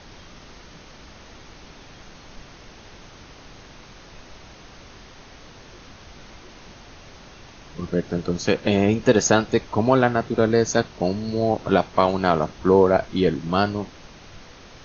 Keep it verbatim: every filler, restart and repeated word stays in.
Correcto, entonces es interesante cómo la naturaleza, cómo la fauna, la flora y el humano